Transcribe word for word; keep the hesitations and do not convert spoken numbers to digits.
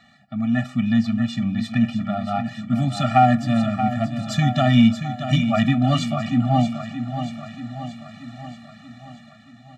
and we're left with Les and Richie will be speaking about that. We've also had uh, we've had the two-day heatwave. It was fucking hot.